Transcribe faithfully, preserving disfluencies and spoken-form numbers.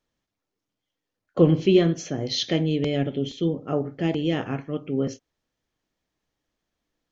Konfiantza eskaini behar duzu aurkaria harrotu ez dadin.